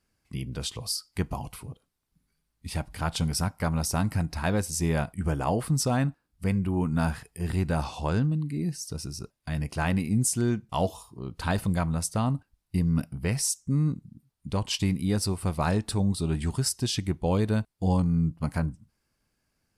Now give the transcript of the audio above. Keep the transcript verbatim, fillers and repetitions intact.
neben das Schloss gebaut wurde. Ich habe gerade schon gesagt, Gamla-stan kann teilweise sehr überlaufen sein. Wenn du nach Riddarholmen gehst, das ist eine kleine Insel, auch Teil von Gamla-stan, im Westen, dort stehen eher so Verwaltungs- oder juristische Gebäude und man kann